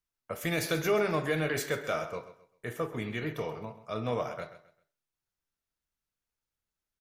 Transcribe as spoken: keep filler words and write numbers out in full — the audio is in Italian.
A fine stagione non viene riscattato e fa quindi ritorno al Novara.